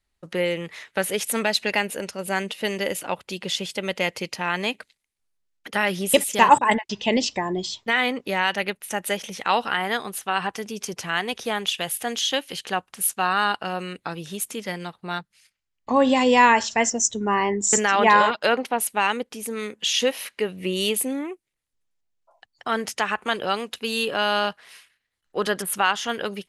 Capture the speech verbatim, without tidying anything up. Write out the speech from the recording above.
zu bilden. Was ich zum Beispiel ganz interessant finde, ist auch die Geschichte mit der Titanic. Da hieß es Gibt's da ja, auch eine? Die kenne ich gar nicht. nein, ja, da gibt es tatsächlich auch eine. Und zwar hatte die Titanic ja ein Schwesternschiff. Ich glaube, das war, ähm, ah, wie hieß die denn nochmal? Oh ja, ja, ich weiß, was du meinst. Genau, und Ja, ir irgendwas war mit diesem Schiff gewesen. Und da hat man irgendwie, äh, oder das war schon irgendwie